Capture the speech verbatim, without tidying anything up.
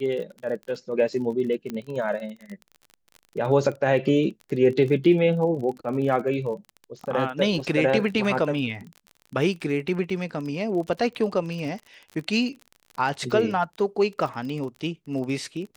ये डायरेक्टर्स लोग ऐसी मूवी लेके नहीं आ रहे हैं, या हो सकता है कि क्रिएटिविटी में हो वो कमी आ गई हो उस तरह हाँ, तक नहीं उस तरह क्रिएटिविटी में वहां तक। कमी है भाई, क्रिएटिविटी में कमी है। वो पता है क्यों कमी है? क्योंकि आजकल जी ना तो कोई कहानी होती मूवीज की,